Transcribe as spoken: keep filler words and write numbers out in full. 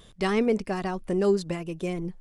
Diamond got out the nosebag again.